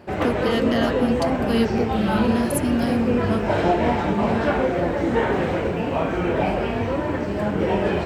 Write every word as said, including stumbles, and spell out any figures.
Tuukira ddala ku ntikko y'ebbugumu nnaasingayo mubba.